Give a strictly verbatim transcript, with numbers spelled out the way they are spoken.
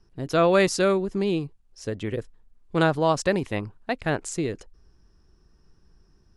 "It's always so with me," said Judith. "When I've lost anything, I can't see it."